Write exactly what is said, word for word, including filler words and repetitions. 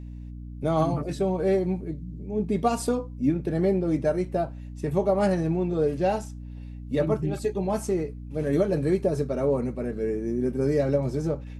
No, es un, es un tipazo y un tremendo guitarrista. Se enfoca más en el mundo del jazz. Y aparte no sé cómo hace, bueno, igual la entrevista va a ser para vos, no para el, el otro día hablamos de eso.